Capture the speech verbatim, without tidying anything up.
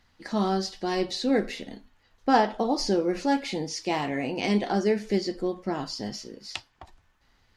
caused by absorption, but also reflection scattering and other physical processes.